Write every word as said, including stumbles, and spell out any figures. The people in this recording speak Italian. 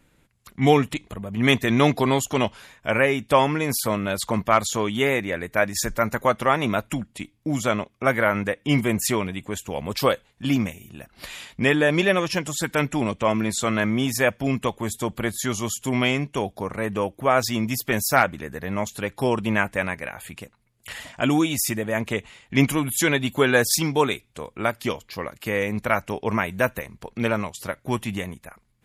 Molti probabilmente non conoscono Ray Tomlinson, scomparso ieri all'età di settantaquattro anni, ma tutti usano la grande invenzione di quest'uomo, cioè l'email. Nel millenovecentosettantuno Tomlinson mise a punto questo prezioso strumento, corredo quasi indispensabile delle nostre coordinate anagrafiche. A lui si deve anche l'introduzione di quel simboletto, la chiocciola, che è entrato ormai da tempo nella nostra quotidianità.